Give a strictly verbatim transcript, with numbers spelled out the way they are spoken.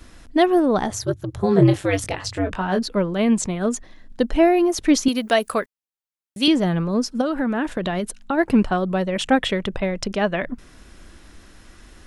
Nevertheless, with the pulmoniferous gastropods, or land snails, the pairing is preceded by courtship. These animals, though hermaphrodites, are compelled by their structure to pair together.